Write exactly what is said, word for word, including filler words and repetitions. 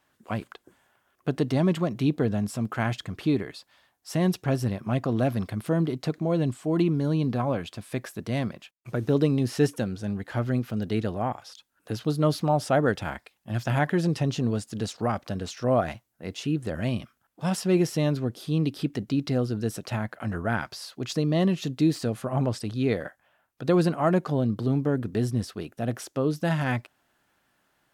wiped. But the damage went deeper than some crashed computers. Sands president Michael Levin confirmed it took more than forty million dollars to fix the damage by building new systems and recovering from the data lost. This was no small cyber attack, and if the hackers' intention was to disrupt and destroy, they achieved their aim. Las Vegas Sands were keen to keep the details of this attack under wraps, which they managed to do so for almost a year. But there was an article in Bloomberg Businessweek that exposed the hack